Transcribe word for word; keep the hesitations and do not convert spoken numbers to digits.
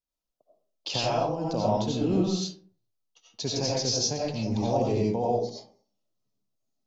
Cow went on to lose to Texas Tech in the Holiday Bowl.